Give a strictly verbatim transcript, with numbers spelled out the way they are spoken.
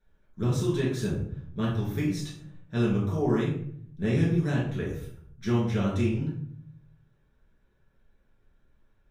Russell Dixon, Michael Feast, Helen McCory, Naomi Radcliffe, John Jardine,